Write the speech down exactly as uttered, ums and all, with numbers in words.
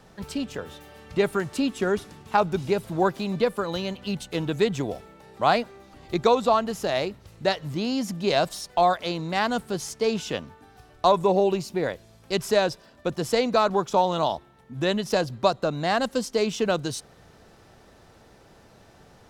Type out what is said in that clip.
teachers. Different teachers have the gift working differently in each individual, right? It goes on to say that these gifts are a manifestation of the Holy Spirit. It says, but the same God works all in all. Then it says, but the manifestation of the